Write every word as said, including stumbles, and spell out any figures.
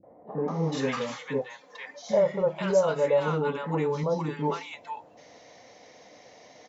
indipendente. È la figlia dell'amore pure con il marito